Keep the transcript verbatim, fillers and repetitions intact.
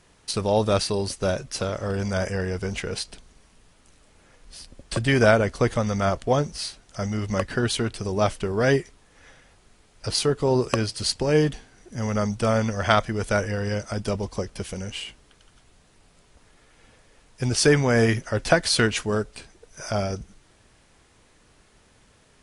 of all vessels that uh, are in that area of interest. To do that, I click on the map once, I move my cursor to the left or right, a circle is displayed, and when I'm done or happy with that area, I double click to finish. In the same way our text search worked, uh,